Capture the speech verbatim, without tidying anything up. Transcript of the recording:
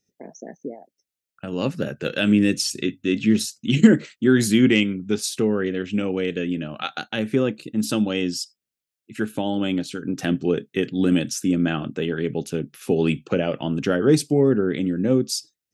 process yet. I love that. Though. I mean, it's it, it you're you're you're exuding the story. There's no way to, you know, I, I feel like in some ways, if you're following a certain template, it limits the amount that you're able to fully put out on the dry erase board or in your notes.